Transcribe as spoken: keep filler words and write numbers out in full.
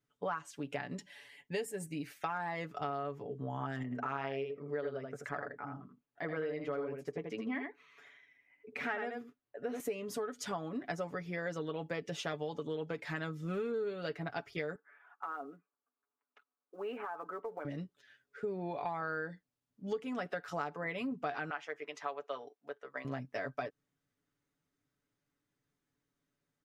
last weekend. This is the Five of Wands. I really like this card. Um, I really enjoy what it's depicting here. Kind of the same sort of tone as over here, is a little bit disheveled, a little bit kind of ooh, like kind of up here. Um, we have a group of women who are looking like they're collaborating, but I'm not sure if you can tell with the with the ring light there, but